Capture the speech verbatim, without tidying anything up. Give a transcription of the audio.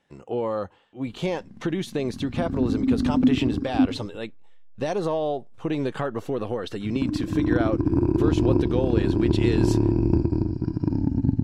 or we can't produce things through capitalism because competition is bad or something. Like, that is all putting the cart before the horse, that you need to figure out first what the goal is, which is